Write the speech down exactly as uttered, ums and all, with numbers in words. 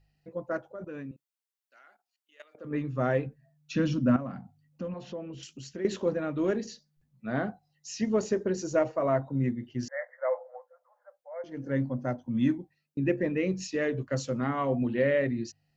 em contato com a Dani, tá? E ela também vai te ajudar lá. Então, nós somos os três coordenadores, né? Se você precisar falar comigo e quiser tirar alguma outra dúvida, pode entrar em contato comigo, independente se é educacional, mulheres,